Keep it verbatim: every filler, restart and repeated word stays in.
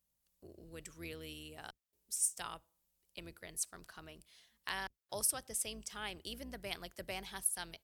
would really uh, stop immigrants from coming. Uh, also, at the same time, even the ban, like the ban has some